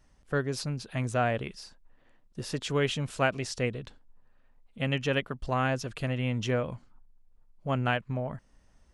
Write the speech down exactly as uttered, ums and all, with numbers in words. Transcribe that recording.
Ferguson's anxieties. The situation flatly stated. Energetic replies of Kennedy and Joe. One night more.